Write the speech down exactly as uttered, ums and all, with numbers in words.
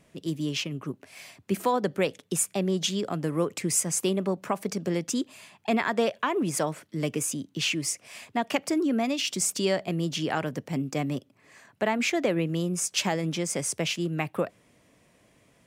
Aviation Group. Before the break, is M A G on the road to sustainable profitability, and are there unresolved legacy issues? Now, Captain, you managed to steer M A G out of the pandemic, but I'm sure there remains challenges, especially macro